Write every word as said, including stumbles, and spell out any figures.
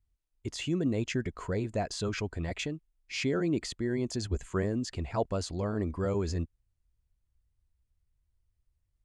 It's human nature to crave that social connection. Sharing experiences with friends can help us learn and grow as individuals.